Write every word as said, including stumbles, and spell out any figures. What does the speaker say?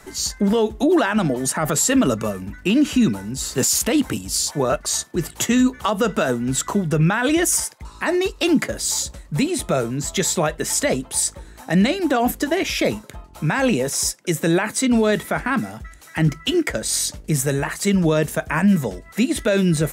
Although all animals have a similar bone, in humans, the stapes works with two other bones called the malleus and the incus. These bones, just like the stapes, are named after their shape. Malleus is the Latin word for hammer, and incus is the Latin word for anvil. These bones are